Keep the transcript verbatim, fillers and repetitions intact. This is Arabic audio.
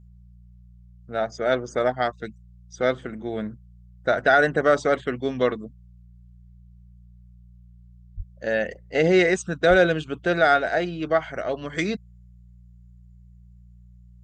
لا، سؤال بصراحة في سؤال في الجون. تع- تعال انت بقى، سؤال في الجون برضو. آه، ايه هي اسم الدولة اللي مش بتطل على اي بحر او محيط